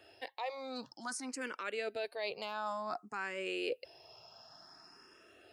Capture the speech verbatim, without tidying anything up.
I'm listening to an audiobook right now by